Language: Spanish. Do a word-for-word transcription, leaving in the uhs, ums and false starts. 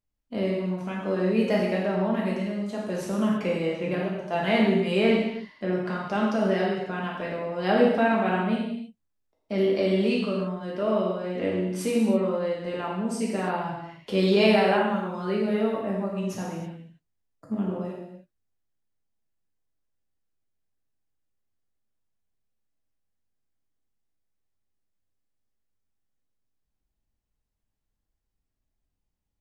eh, como Franco De Vita, Ricardo Arjona, que tiene muchas personas, que Ricardo Montaner, Luis Miguel, de los cantantes de habla hispana, pero de habla hispana para mí, el, el ícono de todo, el, el símbolo de, de la música que llega al alma, como digo yo, es Joaquín Sabina. ¿Cómo lo ves?